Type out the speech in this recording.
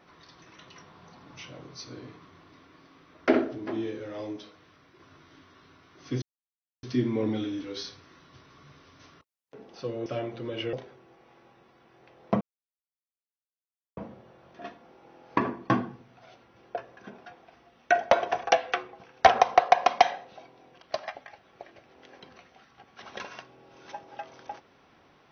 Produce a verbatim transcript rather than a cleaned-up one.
which I would say will be around fifteen more milliliters. So time to measure.